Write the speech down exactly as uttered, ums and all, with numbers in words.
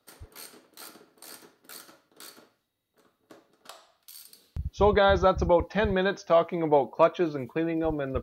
So guys, that's about ten minutes talking about clutches and cleaning them and the